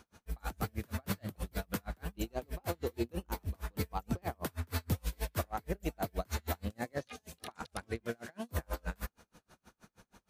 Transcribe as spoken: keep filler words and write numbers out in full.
pasang di depan dan juga belakang. Tidak lupa untuk bikin apapun fan bel. Terakhir kita buat stangnya guys, pasang di belakangnya.